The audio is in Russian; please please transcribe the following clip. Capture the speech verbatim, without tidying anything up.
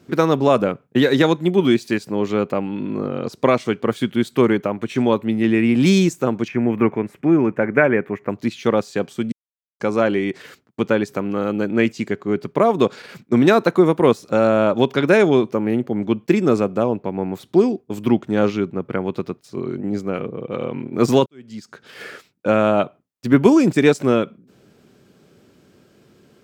Капитана Блада. Я, я вот не буду, естественно, уже там спрашивать про всю эту историю, там, почему отменили релиз, там, почему вдруг он всплыл и так далее. Это уж там тысячу раз все обсудили, сказали и пытались там на, на, найти какую-то правду. У меня такой вопрос. Э, вот когда его, там, я не помню, год три назад, да, он, по-моему, всплыл вдруг неожиданно, прям вот этот, не знаю, э, золотой диск. Э, тебе было интересно...